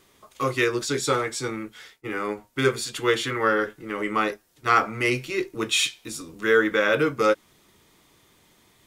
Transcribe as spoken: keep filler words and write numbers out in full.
okay, it looks like Sonic's in, you know, a bit of a situation where, you know, he might not make it, which is very bad, but